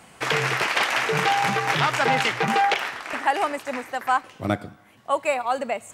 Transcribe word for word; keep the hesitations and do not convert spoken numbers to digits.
Hello, Mister Mustafa. Vanakkam. Okay, all the best.